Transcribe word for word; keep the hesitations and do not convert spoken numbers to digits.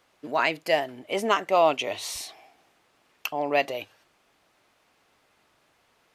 what I've done. Isn't that gorgeous already?